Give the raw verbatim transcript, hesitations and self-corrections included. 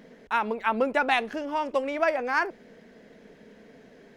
อ่ะมึงอ่ะมึงจะแบ่งครึ่งห้องตรงนี้ไว้อย่างนั้น